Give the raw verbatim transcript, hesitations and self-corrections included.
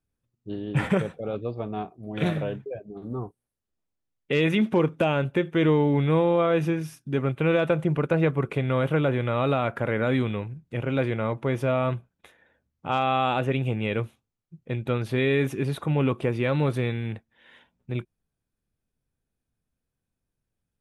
Y que pero eso suena muy a relleno, ¿no? Es importante, pero uno a veces de pronto no le da tanta importancia porque no es relacionado a la carrera de uno, es relacionado pues a, a, a ser ingeniero. Entonces, eso es como lo que hacíamos en, en el